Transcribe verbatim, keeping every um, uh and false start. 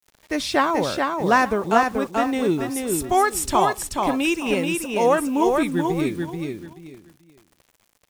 The shower, the shower. Lather, lather with the news, with the news. Sports talk, Sports talk. Comedians, Comedians or movie, or movie review. review.